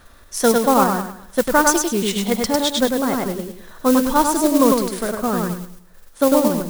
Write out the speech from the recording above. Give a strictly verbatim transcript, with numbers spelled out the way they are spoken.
So far, the prosecution had touched but lightly on the possible motive for a crime, the woman.